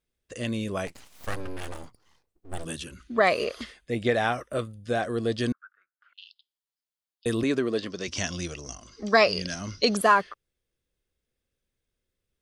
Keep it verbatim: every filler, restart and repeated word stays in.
any like fundamental religion. Right. They get out of that religion. They leave the religion, but they can't leave it alone. Right. You know? Exactly.